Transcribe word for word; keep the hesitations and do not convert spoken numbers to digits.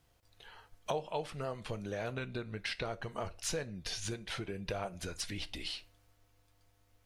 Auch Aufnahmen von Lernenden mit starkem Akzent sind für den Datensatz wichtig.